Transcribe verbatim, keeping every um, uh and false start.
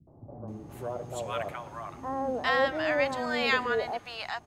from Colorado, Colorado. Um, originally I wanted to be up